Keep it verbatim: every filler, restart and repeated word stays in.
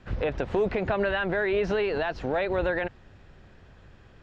If the food can come to them very easily, that's right where they're gonna